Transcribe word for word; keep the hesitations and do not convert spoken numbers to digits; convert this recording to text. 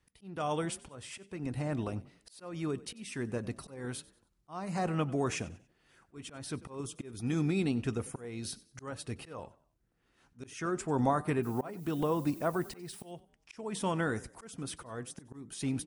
fifteen dollars plus shipping and handling, sell you a t-shirt that declares, "I had an abortion," which I suppose gives new meaning to the phrase, "dress to kill." The shirts were marketed right below the ever-tasteful Choice on Earth Christmas cards the group seems